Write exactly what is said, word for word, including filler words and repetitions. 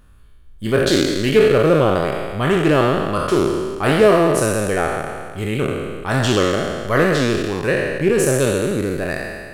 இவற்றில் மிக பிரபலமானவை மணிகிராமம் மற்றும் ஐயாவும் சங்கங்களாகும். எனினும் அஞ்சு வளம் வளஞ்சியர் போன்ற பிற சங்கங்களும் இருந்தன.